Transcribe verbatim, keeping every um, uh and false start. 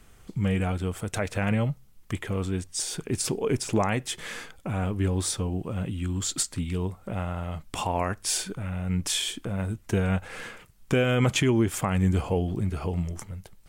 made out of uh, titanium because it's it's it's light. Uh, we also uh, use steel uh, parts and uh, the the material we find in the whole in the whole movement.